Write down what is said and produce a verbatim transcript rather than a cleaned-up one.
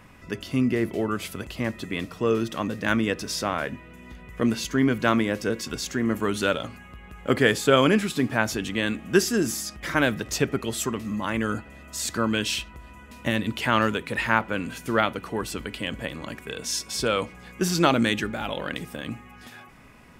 The king gave orders for the camp to be enclosed on the Damietta side, from the stream of Damietta to the stream of Rosetta. Okay, so an interesting passage again. This is kind of the typical sort of minor skirmish and encounter that could happen throughout the course of a campaign like this. So this is not a major battle or anything.